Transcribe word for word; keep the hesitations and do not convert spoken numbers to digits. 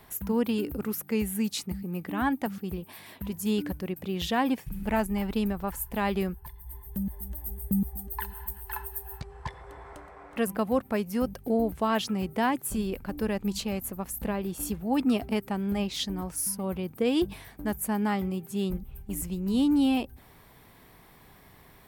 истории русскоязычных иммигрантов или людей, которые приезжали в разное время в Австралию. Разговор пойдет о важной дате, которая отмечается в Австралии сегодня. Это National Sorry Day, Национальный день извинения.